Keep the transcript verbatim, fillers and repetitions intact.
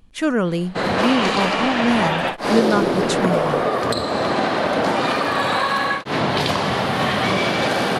Surely, you of all men will not betray me.